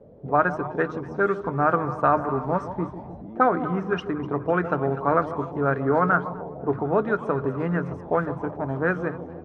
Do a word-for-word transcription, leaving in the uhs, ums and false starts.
dvadeset trećem Sveruskom narodnom saboru u Moskvi, kao i izveštaj mitropolita Volokolaškog Ilariona, rukovodioca Odeljenja za spoljne crkvene veze